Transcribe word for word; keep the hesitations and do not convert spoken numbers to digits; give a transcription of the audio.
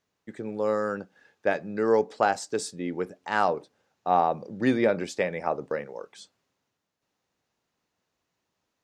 you can learn that neuroplasticity without um, really understanding how the brain works.